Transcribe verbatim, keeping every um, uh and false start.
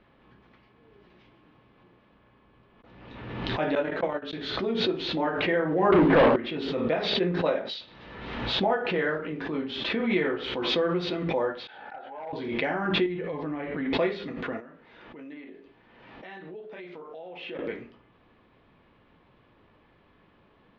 Identicard's exclusive SmartCare warranty coverage is the best in class. SmartCare includes two years for service and parts, as well as a guaranteed overnight replacement printer when needed. And we'll pay for all shipping.